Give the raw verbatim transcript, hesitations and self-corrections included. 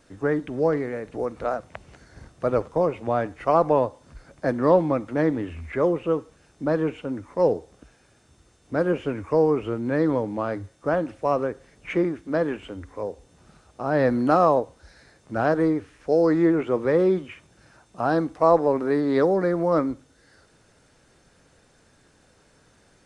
a great warrior at one time. But of course, my tribal enrollment name is Joseph Medicine Crow. Medicine Crow is the name of my grandfather, Chief Medicine Crow. I am now ninety-four years of age. I'm probably the only one